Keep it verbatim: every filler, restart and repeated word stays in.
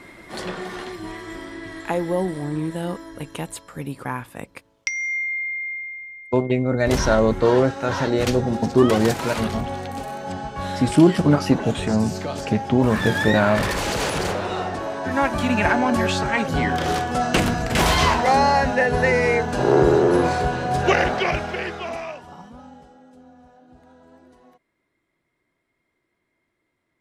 I will warn you though, it gets pretty graphic. Todo bien organizado, todo está saliendo como tú lo habías planeado. Si surge una situación que tú no te esperabas. You're not getting it, I'm on your side here. Run, Lily! We're good people!